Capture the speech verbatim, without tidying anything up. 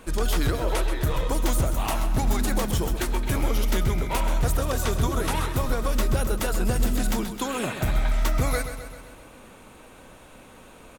Твой черед, покусать, губы типа пчел. Ты можешь не думать, оставайся дурой. Многого не надо для занятий физкультурой.